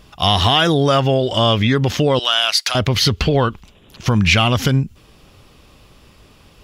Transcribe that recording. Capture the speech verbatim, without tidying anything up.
a high level of year before last type of support from Jonathan